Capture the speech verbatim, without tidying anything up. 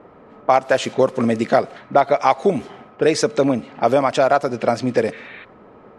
partea și corpul medical. Dacă acum, trei săptămâni, avem acea rată de transmitere